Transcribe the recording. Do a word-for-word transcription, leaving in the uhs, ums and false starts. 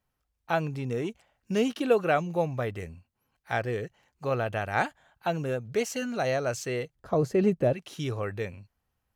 आं दिनै नै किल'ग्राम गम बायदों आरो गलादारआ आंनो बेसेन लायालासे खावसे लिटार घि हरदों।